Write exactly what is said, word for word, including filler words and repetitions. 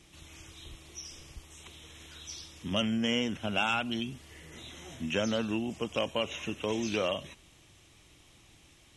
मन्ने धनामि जनरूप तपस्सुतौ च